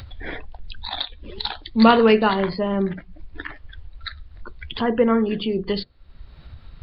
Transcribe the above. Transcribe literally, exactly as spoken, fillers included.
By the way, guys, um, type in on YouTube this